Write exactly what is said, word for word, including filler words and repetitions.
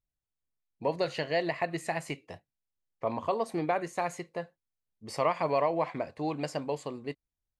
بفضل شغال لحد الساعة ستة. فاما اخلص من بعد الساعة ستة، بصراحة بروح مقتول، مثلا بوصل البيت